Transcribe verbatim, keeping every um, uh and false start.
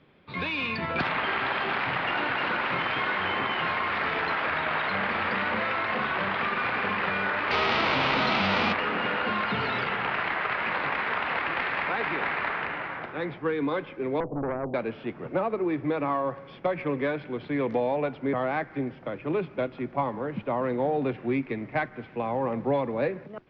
Steve. Thank you. Thanks very much, and welcome to I've Got a Secret. Now that we've met our special guest, Lucille Ball, let's meet our acting specialist, Betsy Palmer, starring all this week in Cactus Flower on Broadway. No.